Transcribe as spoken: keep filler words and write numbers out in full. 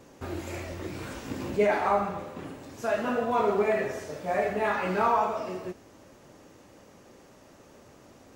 Yeah, um, so number one, awareness, okay? Now, I know I've got...